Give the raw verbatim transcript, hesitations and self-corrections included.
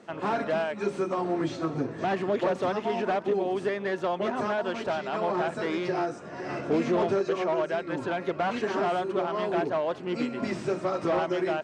مجموع کسانی که هیچ ربطی به حوزه نظامی هم نداشتن اما تحت این هجوم به شهادت رسیدن که بخششون الان تو همین قطعات می‌بینید. تو همین